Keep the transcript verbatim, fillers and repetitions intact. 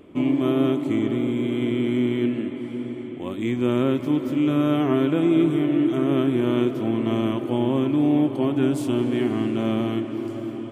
ماكرين وإذا تتلى عليهم آياتنا قالوا قد سمعنا